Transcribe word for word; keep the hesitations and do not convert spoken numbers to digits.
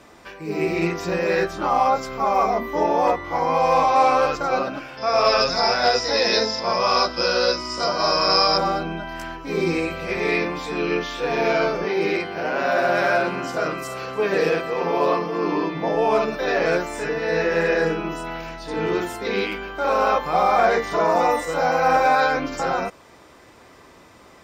He did not come for pardon, but as his Father's Son. He came to share repentance with all who mourn their sins, to speak the vital sentence.